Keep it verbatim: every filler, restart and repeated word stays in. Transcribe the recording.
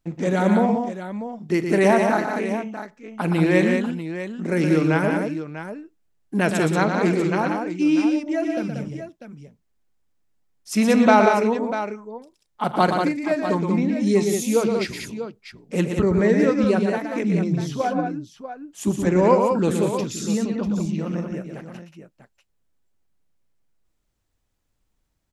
enteramos de tres ataques a nivel regional, nacional, regional y mundial también. Sin embargo, a partir del dos mil dieciocho, el promedio de ataque mensual superó los ochocientos millones de ataques.